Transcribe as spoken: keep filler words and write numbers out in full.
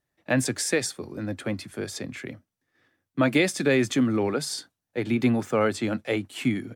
and successful in the twenty-first century. My guest today is Jim Lawless, a leading authority on A Q,